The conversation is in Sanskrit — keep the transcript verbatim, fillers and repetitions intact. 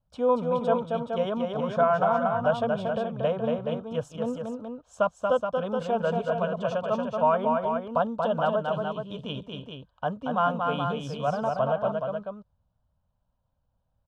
त्योमिचम् पुरुषाणां दश मीटर् डैविंग् इत्यस्मिन् सप्तत्रिंशदधिकपञ्चशतं पायिण्ट् पञ्चनवतिः इति अन्तिमाङ्कैः स्वर्णपदकम्